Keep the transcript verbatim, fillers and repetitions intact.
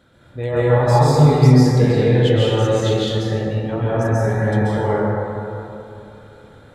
They are also used in data visualization technique known as the network.